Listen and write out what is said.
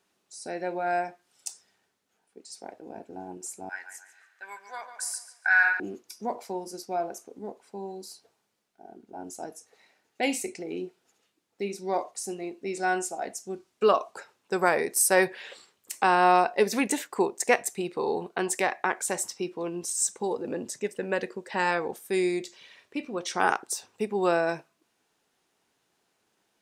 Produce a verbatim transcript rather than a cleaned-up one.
So there were, if we just write the word landslides, there were rocks, um, rock falls as well. Let's put rock falls, um, landslides. Basically, these rocks and the, these landslides would block the roads. So uh, it was really difficult to get to people and to get access to people and to support them and to give them medical care or food. People were trapped. People were